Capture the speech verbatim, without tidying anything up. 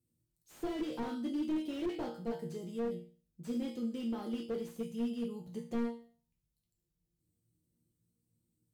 साढ़ी आमदनी दे केड़े बक्ख-बक्ख जरिये न जिनें तुंदी माली परिस्थितियें गी रूप दित्ता ऐ?